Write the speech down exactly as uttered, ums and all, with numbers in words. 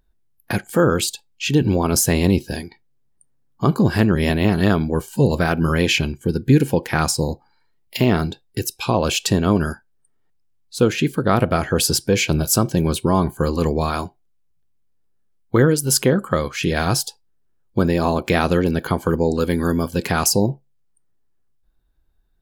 At first, she didn't want to say anything. Uncle Henry and Aunt Em were full of admiration for the beautiful castle and its polished tin owner, so she forgot about her suspicion that something was wrong for a little while. "Where is the Scarecrow?" she asked, when they all gathered in the comfortable living room of the castle.